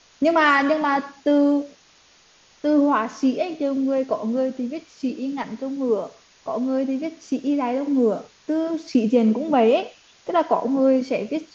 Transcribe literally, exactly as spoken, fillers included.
nhưng mà nhưng mà từ từ họa sĩ ấy, từ người có người thì viết sĩ ngắn trong ngựa, có người thì viết sĩ dài trong ngựa, từ sĩ diện cũng vậy ấy. Tức là có người sẽ viết